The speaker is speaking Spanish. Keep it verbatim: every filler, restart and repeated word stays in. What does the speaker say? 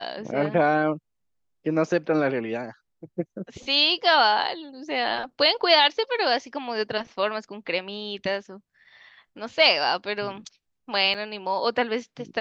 O sea, Ajá, que no aceptan la realidad. sí, cabal, o sea, pueden cuidarse, pero así como de otras formas, con cremitas o no sé, va, pero bueno, ni modo, o tal vez te